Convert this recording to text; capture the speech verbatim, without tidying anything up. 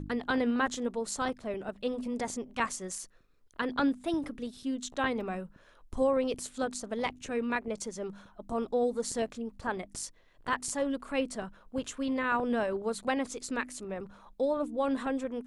an unimaginable cyclone of incandescent gases, an unthinkably huge dynamo, pouring its floods of electromagnetism upon all the circling planets. That solar crater, which we now know was when at its maximum, all of one hundred